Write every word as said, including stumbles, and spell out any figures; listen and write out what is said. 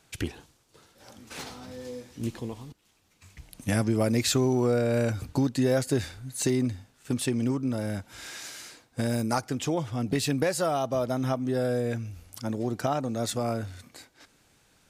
Spiel. Mikro noch an? Ja, vi var ikke så uh, gut die erste zehn, fünfzehn Minuten. Uh, uh, nach dem Tor war ein bisschen besser, aber dann haben wir uh, eine rote Karte und das war